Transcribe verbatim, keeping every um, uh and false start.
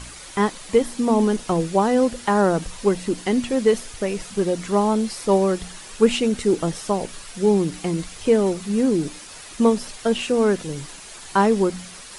At this moment a wild Arab were to enter this place with a drawn sword, wishing to assault, wound, and kill you, most assuredly I would